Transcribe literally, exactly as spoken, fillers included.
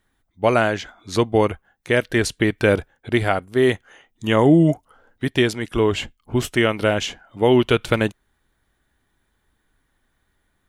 Balázs, Zobor, Kertész Péter, Richard V, Nyau, Vitéz Miklós, Huszti András, Vault ötvenegy,